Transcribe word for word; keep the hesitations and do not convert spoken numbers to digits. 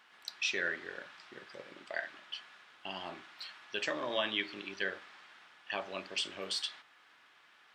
share your, your coding environment. Um, the terminal one, you can either have one person host